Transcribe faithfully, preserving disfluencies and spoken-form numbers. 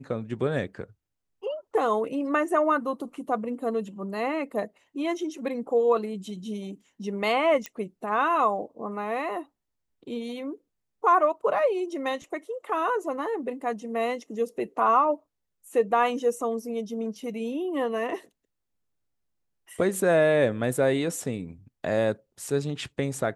brincando de boneca. Então, e- mas é um adulto que está brincando de boneca e a gente brincou ali de, de, de médico e tal, né? E parou por aí, de médico aqui em casa, né? Brincar de médico, de hospital, você dá a injeçãozinha de mentirinha, né? Pois é, mas aí assim, é, se a gente pensar